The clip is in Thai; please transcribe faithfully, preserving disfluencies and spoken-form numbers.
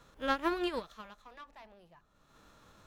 แล้วถ้ามึงอยู่กับเขาแล้วเขานอกใจมึงอีกอะ